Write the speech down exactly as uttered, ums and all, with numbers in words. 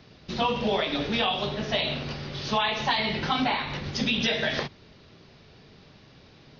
So boring if we all look the same. So I decided to come back to be different.